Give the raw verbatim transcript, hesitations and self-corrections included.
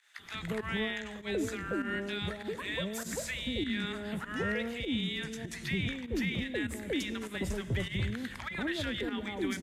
The Grand Wizard, M C, Ricky, D D, and that's me in the place to be. We're gonna show you how we do it.